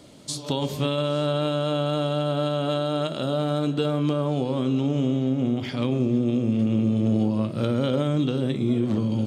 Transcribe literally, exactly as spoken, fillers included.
اصطفى آدم ونوحا وآل إبراهيم